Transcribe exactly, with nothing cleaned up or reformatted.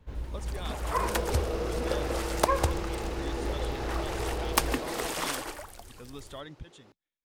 Let's be honest. Because of the starting pitching.